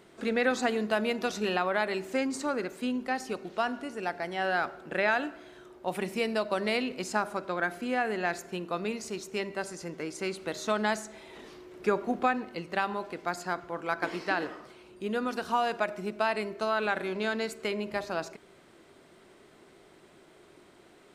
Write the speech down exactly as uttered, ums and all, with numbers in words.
Primeros ayuntamientos en elaborar el censo de fincas y ocupantes de la Cañada Real, ofreciendo con él esa fotografía de las cinco mil seiscientas sesenta y seis personas que ocupan el tramo que pasa por la capital. Y no hemos dejado de participar en todas las reuniones técnicas a las que